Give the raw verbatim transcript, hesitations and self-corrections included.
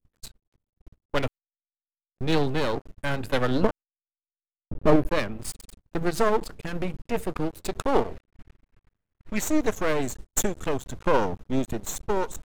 when a nil-nil and there are lots at both ends, the result can be difficult to call. We see the phrase too close to call used in sports